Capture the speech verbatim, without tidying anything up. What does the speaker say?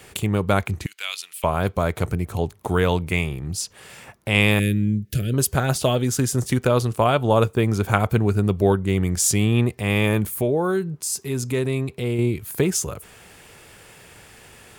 Came out back in two thousand five by a company called Grail Games. And time has passed, obviously, since two thousand five. A lot of things have happened within the board gaming scene, and Fords is getting a facelift.